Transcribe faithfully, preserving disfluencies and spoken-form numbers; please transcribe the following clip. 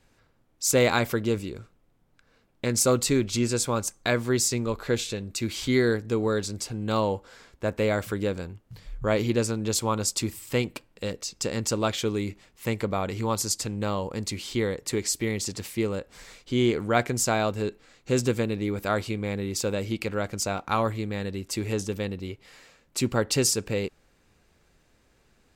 say, I forgive you. And so too, Jesus wants every single Christian to hear the words and to know that they are forgiven, right? He doesn't just want us to think it, to intellectually think about it. He wants us to know and to hear it, to experience it, to feel it. He reconciled his, his divinity with our humanity so that he could reconcile our humanity to his divinity, to participate